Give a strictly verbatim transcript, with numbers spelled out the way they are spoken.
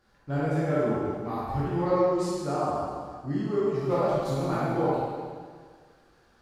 라는 생각으로 막 별이 돌아가고 있습니다. 의외로 육아가 적성은 아니고